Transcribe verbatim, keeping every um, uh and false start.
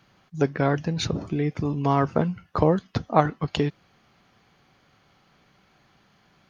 The gardens of Little Malvern Court are occasionally used.